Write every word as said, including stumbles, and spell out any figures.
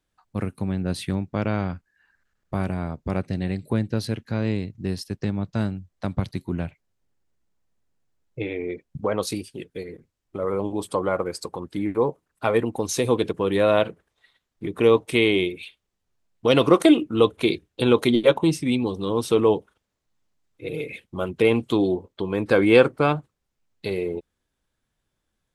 o recomendación para, para, para tener en cuenta acerca de, de este tema tan, tan particular? Eh, bueno, sí, eh, la verdad un gusto hablar de esto contigo. A ver, un consejo que te podría dar. Yo creo que, bueno, creo que lo que, en lo que ya coincidimos, ¿no? Solo eh, mantén tu, tu mente abierta, eh,